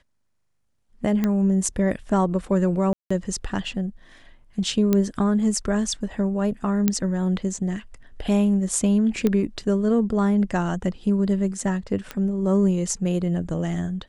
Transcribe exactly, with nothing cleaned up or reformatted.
Then her woman's spirit fell before the whirlwind of his passion, and she was on his breast with her white arms around his neck, paying the same tribute to the little blind god that he would have exacted from the lowliest maiden of the land.